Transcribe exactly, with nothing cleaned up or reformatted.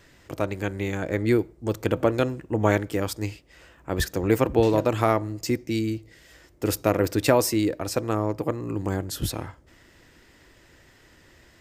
pertandingannya M U buat ke depan kan lumayan chaos nih. Habis ketemu Liverpool, Tottenham, City, terus ntar habis itu Chelsea, Arsenal, itu kan lumayan susah.